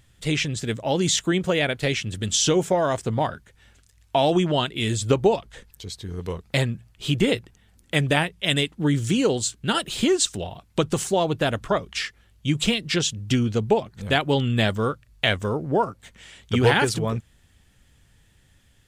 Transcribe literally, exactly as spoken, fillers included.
adaptations that have all these screenplay adaptations have been so far off the mark. All we want is the book. Just do the book. And he did. And that and it reveals not his flaw, but the flaw with that approach. You can't just do the book. Yeah. That will never, ever work. The you book have is to one